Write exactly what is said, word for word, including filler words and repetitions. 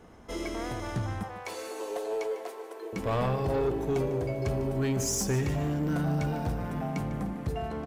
Palco em cena,